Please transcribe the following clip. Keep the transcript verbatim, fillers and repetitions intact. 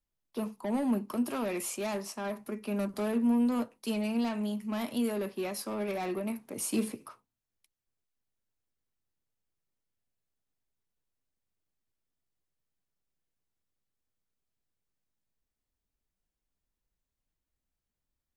que es como muy controversial, ¿sabes? Porque no todo el mundo tiene la misma ideología sobre algo en específico.